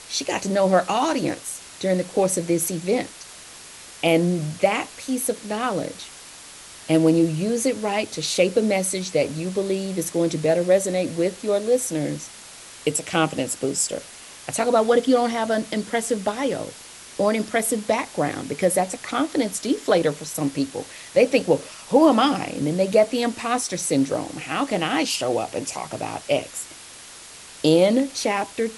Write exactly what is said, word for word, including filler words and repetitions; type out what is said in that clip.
She got to know her audience during the course of this event. And that piece of knowledge, and when you use it right to shape a message that you believe is going to better resonate with your listeners, it's a confidence booster. I talk about what if you don't have an impressive bio or an impressive background, because that's a confidence deflator for some people. They think, well, who am I? And then they get the imposter syndrome. How can I show up and talk about X? In chapter